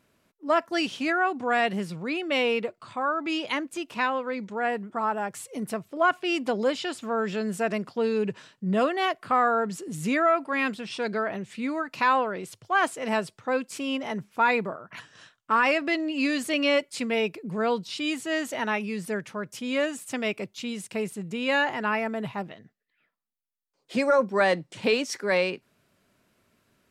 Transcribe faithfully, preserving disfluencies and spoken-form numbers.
Luckily, Hero Bread has remade carby, empty-calorie bread products into fluffy, delicious versions that include no net carbs, zero grams of sugar, and fewer calories. Plus, it has protein and fiber. I have been using it to make grilled cheeses, and I use their tortillas to make a cheese quesadilla, and I am in heaven. Hero Bread tastes great.